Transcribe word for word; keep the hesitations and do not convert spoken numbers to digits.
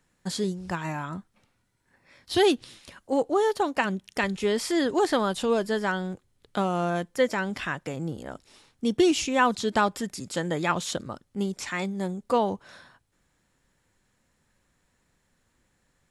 那是应该啊。所以我我有种感感觉是，为什么出了这张呃这张卡给你了，你必须要知道自己真的要什么，你才能够